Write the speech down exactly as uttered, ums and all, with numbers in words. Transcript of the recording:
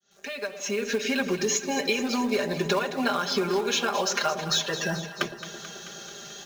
Pilgerziel für viele Buddhisten ebenso wie eine bedeutende archäologische Ausgrabungsstätte.